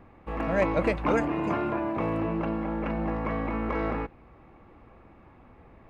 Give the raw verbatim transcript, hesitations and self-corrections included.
All right. Okay. All right. Okay.